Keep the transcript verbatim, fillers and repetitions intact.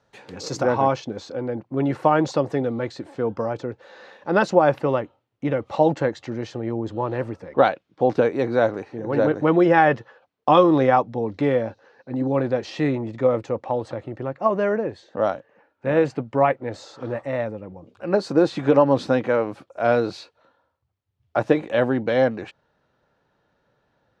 It's just exactly. a harshness. And then when you find something that makes it feel brighter, and that's why I feel like, you know, Pultex traditionally always won everything. Right, Pultex, exactly. You know, when, exactly. when we had only outboard gear and you wanted that sheen, you'd go over to a Pultex and you'd be like, oh, there it is. Right. There's the brightness and the air that I want. And this, this you could almost think of as, I think every band is